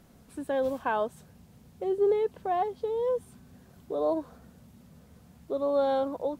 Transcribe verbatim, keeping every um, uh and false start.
This is our little house. Isn't it precious? Little, little uh, old